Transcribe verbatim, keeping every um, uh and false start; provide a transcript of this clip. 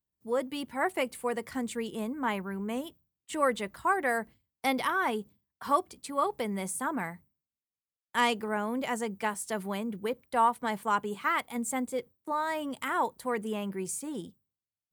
would be perfect for the country inn my roommate, Georgia Carter, and I hoped to open this summer. I groaned as a gust of wind whipped off my floppy hat and sent it flying out toward the angry sea.